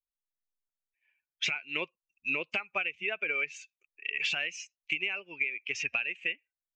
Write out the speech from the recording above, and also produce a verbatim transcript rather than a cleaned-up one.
O sea, no, no tan parecida, pero es... O sea, es, tiene algo que, que se parece,